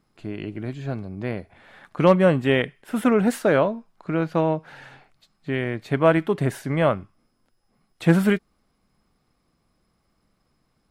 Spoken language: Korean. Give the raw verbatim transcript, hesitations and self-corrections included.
이렇게 얘기를 해주셨는데, 그러면 이제 수술을 했어요. 그래서 이제 재발이 또 됐으면 재수술이